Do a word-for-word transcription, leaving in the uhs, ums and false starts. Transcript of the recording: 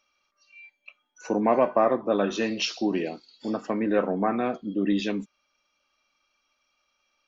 Formava part de la gens Cúria, una família romana d'origen.